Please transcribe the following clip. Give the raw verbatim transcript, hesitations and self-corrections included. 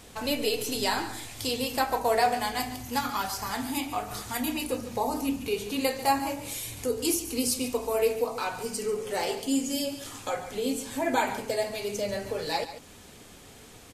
आपने देख लिया केले का पकौड़ा बनाना कितना आसान है और खाने में तो बहुत ही टेस्टी लगता है। तो इस क्रिस्पी पकौड़े को आप भी जरूर ट्राई कीजिए और प्लीज हर बार की तरह मेरे चैनल को लाइक